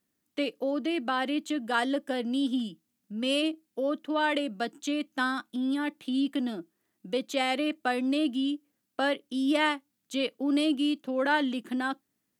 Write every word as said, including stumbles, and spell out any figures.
ते ओह्दे बारे च गल्ल करनी ही में ओह् थुआढ़े बच्चे तां इ'यां ठीक न बेचैरे पढ़ने गी पर इ'यै जे उ'नेंगी थोह्ड़ा लिखना